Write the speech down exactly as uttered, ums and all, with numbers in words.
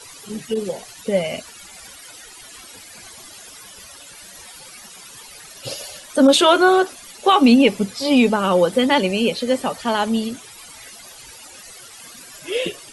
理解我，对。怎么说呢？挂名也不至于吧，我在那里面也是个小卡拉咪。